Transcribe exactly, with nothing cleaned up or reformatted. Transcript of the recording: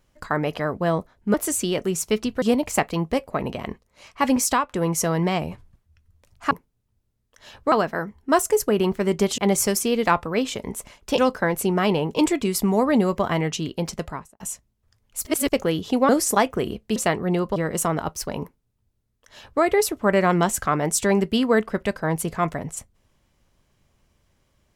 carmaker will want to see at least fifty percent begin accepting Bitcoin again, having stopped doing so in May. However, Musk is waiting for the digital and associated operations, digital currency mining, introduce more renewable energy into the process. Specifically, he wants most likely B percent renewable year is on the upswing. Reuters reported on Musk's comments during the B-Word cryptocurrency conference.